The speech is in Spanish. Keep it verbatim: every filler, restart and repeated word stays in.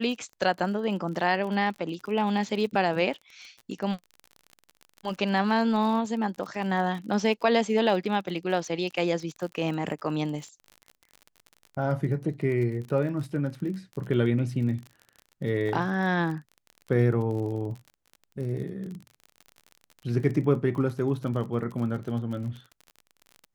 Netflix tratando de encontrar una película, una serie para ver y como, como que nada más no se me antoja nada. No sé cuál ha sido la última película o serie que hayas visto que me recomiendes. Ah, fíjate que todavía no está en Netflix porque la vi en el cine. Eh, Ah, pero, eh, pues, ¿de qué tipo de películas te gustan para poder recomendarte más o menos?